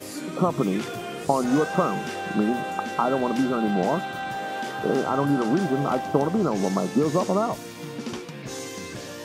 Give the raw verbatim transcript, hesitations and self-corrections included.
the company on your terms. Meaning, I don't want to be here anymore. I don't need a reason. I just don't want to be here no more. My deal's up and out.